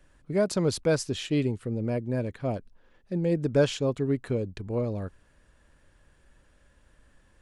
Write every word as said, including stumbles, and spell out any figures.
We got some asbestos sheeting from the magnetic hut and made the best shelter we could to boil our